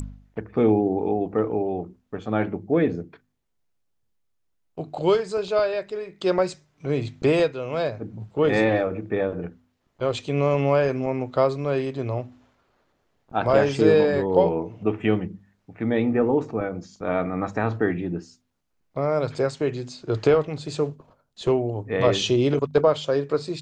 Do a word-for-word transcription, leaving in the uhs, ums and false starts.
É que foi o, o, o personagem do Coisa? O Coisa já é aquele que é mais mais pedra, não é? O Coisa. É, o de pedra. Eu acho que não, não é, no, no caso não é ele, não. Aqui Mas achei o nome é. Qual... do, do filme. O filme é In the Lost Lands, ah, na- nas Terras Perdidas. Ah, nas Terras Perdidas. Eu até não sei se eu, se eu É, baixei ele, eu vou até baixar ele pra assistir.